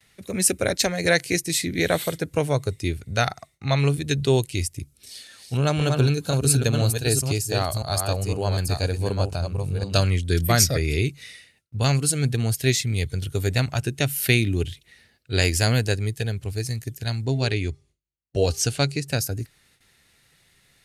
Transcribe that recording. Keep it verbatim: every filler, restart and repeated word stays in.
Că mi se părea cea mai grea chestie și era foarte provocativ. Dar m-am lovit de două chestii. Unul la mână, pe lângă că am vrut să demonstrez chestia asta unor oameni de care vorba ta nu dau nici doi bani exact. pe ei, bă, am vrut să-mi demonstrez și mie, pentru că vedeam atâtea failuri la examenele de admitere în profesie încât eram, bă, oare eu pot să fac chestia asta? Adică